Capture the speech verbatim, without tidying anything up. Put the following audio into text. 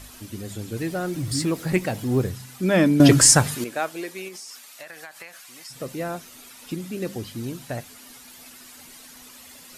εκείνες οντότητα ήταν mm-hmm. ψιλοκαρικατούρες. Ναι, ναι. Και ξαφνικά βλέπεις έργα τέχνης τα οποία εκείνη την εποχή τα